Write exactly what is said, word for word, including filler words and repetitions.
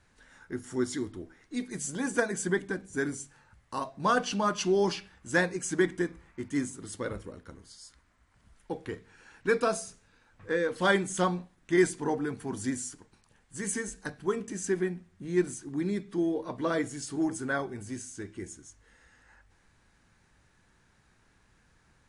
for C O two. If it's less than expected, there is a much much worse than expected, it is respiratory alkalosis. Okay, let us uh, find some case problem for this. This is at twenty-seven years. We need to apply these rules now in these uh, cases.